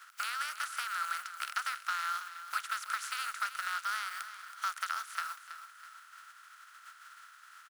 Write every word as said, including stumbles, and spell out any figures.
Nearly at the same moment, the other file, which was proceeding toward the Merlin, halted also.